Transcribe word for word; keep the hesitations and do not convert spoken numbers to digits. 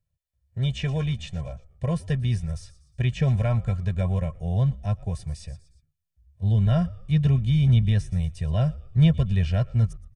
Ничего личного, просто бизнес, причем в рамках договора ООН о космосе. Луна и другие небесные тела не подлежат нацизму.